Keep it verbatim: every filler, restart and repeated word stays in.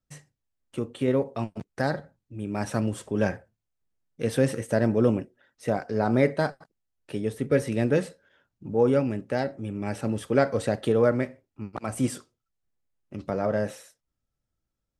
yo quiero aumentar mi masa muscular. Eso es estar en volumen. O sea, la meta que yo estoy persiguiendo es, voy a aumentar mi masa muscular. O sea, quiero verme macizo, en palabras